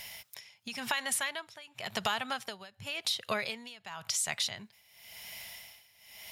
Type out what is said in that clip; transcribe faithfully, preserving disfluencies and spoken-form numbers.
You can find the sign-up link at the bottom of the webpage or in the About section.